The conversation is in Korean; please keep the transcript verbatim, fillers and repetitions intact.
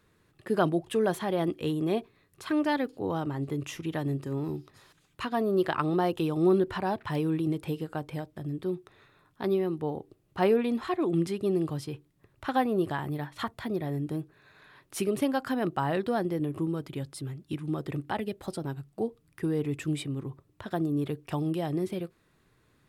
그가 목 졸라 살해한 애인의 창자를 꼬아 만든 줄이라는 등 파가니니가 악마에게 영혼을 팔아 바이올린의 대가가 되었다는 등 아니면 뭐 바이올린 활을 움직이는 것이 파가니니가 아니라 사탄이라는 등 지금 생각하면 말도 안 되는 루머들이었지만 이 루머들은 빠르게 퍼져나갔고 교회를 중심으로 파가니니를 경계하는 세력